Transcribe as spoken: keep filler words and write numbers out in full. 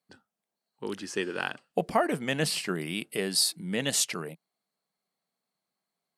What would you say to that? Well, part of ministry is ministering.